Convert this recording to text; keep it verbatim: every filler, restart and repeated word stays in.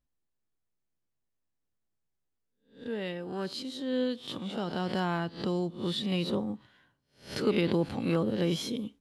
对，我其实从小到大都不是那种特别多朋友的类型。